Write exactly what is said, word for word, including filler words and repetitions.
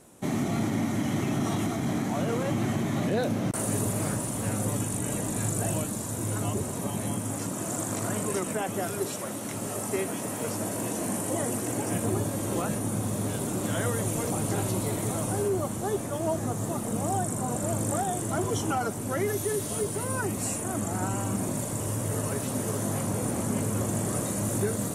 Yeah. I think we're going to back out this way. Okay. What? Yeah, I already put my guns in. Are you afraid to go over the fucking line for a long way? I was not afraid. I did it three times. Come on.